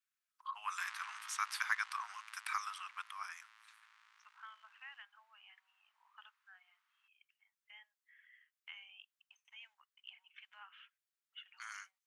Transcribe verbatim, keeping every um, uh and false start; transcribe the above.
هو اللي هيقتلهم، فساعات في حاجات اه ما بتتحلش غير بالدعاء يعني. سبحان الله، فعلا هو يعني وخلقنا يعني الإنسان آه، إزاي م- يعني في ضعف، مش اللي هو مم.